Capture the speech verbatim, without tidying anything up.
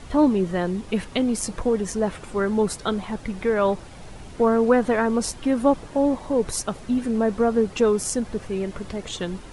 Tell me then, if any support is left for a most unhappy girl, or whether I must give up all hopes of even my brother Joe's sympathy and protection.